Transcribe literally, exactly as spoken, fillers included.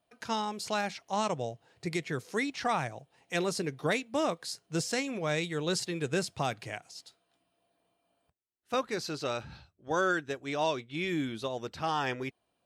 com slash audible to get your free trial and listen to great books the same way you're listening to this podcast. Focus is a word that we all use all the time. We